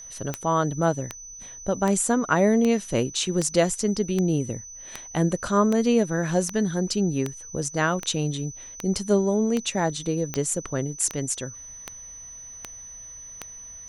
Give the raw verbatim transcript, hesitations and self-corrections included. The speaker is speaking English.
and a fond mother, but by some irony of fate she was destined to be neither, and the comedy of her husband-hunting youth was now changing into the lonely tragedy of disappointed spinster.